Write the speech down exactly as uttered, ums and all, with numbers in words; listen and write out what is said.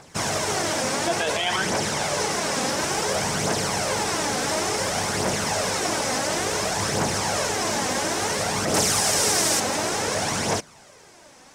Got that hammer.